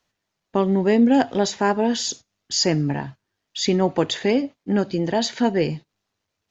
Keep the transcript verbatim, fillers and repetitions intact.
Pel novembre les faves sembra; si no ho pots fer, no tindràs faver.